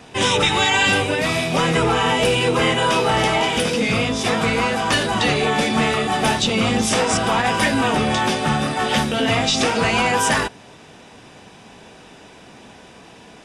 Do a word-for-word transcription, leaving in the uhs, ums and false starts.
He went away, wonder why he went away. Can't forget the day we met by chances quite remote. Flashed a glance.